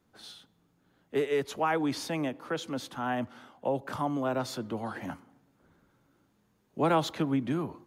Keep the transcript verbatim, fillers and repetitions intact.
It's why we sing at Christmas time, "Oh, come, let us adore him." What else could we do?